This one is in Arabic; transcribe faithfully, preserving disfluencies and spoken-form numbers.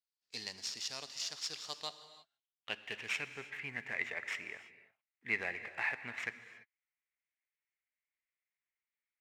إلا أن استشارة الشخص الخطأ قد تتسبب في نتائج عكسية، لذلك أحط نفسك